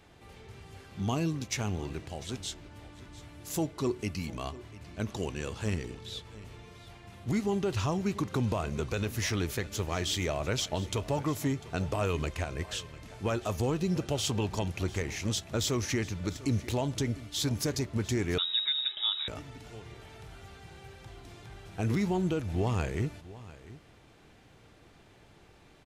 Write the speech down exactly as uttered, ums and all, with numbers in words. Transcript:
mild channel deposits, focal edema and corneal hairs. We wondered how we could combine the beneficial effects of I C R S on topography and biomechanics while avoiding the possible complications associated with implanting synthetic material. And we wondered why